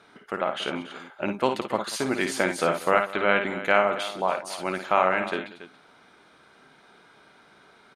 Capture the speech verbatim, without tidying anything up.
production and built a proximity sensor for activating garage lights when a car entered.